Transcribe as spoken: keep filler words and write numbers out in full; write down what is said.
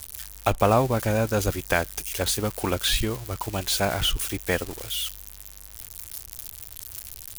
El palau va quedar deshabitat i la seva col·lecció va començar a sofrir pèrdues.